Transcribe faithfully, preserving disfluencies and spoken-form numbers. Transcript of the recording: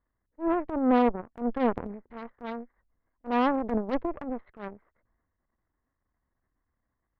He has been noble and good in his past life, and I have been wicked and disgraced.